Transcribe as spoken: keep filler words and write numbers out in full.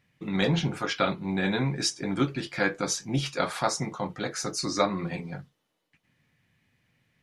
Menschenverstand nennen, ist in Wirklichkeit das Nichterfassen komplexer Zusammenhänge.